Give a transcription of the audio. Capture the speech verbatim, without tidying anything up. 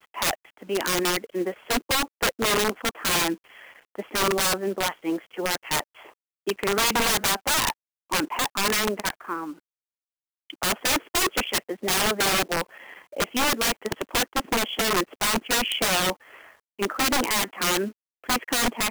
pets to be honored in this simple but meaningful time to send love and blessings to our pets. You can read more about that on pet honoring dot com. Also, sponsorship is now available. If you would like to support this mission and sponsor a show, including ad time, please contact